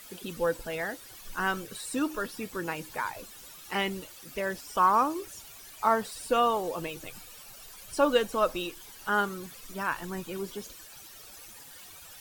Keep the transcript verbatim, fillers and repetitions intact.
the keyboard player. Um, super, super nice guys. And their songs are so amazing. So good, so upbeat. Um, yeah, and like, it was just,